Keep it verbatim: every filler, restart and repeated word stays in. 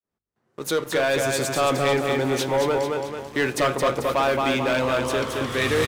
What's up, guys? This is Tom Hain from In This Moment, here to talk about the five B nylon tip from Vader.